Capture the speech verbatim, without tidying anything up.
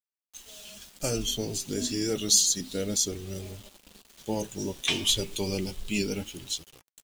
Alphonse decide resucitar a su hermano, por lo que usa toda la piedra filosofal.